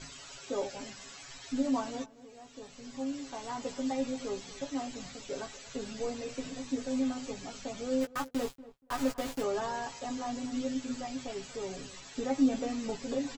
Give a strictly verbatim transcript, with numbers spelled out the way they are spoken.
Kiểu như mọi người là kiểu cũng không phải làm việc trên đây thì kiểu suốt ngày cũng sẽ kiểu là kiểu ngồi máy tính các thứ thôi, nhưng mà kiểu nó sẽ hơi áp lực áp lực cái kiểu là em là nhân viên kinh doanh phải kiểu chịu trách nhiệm về một cái bên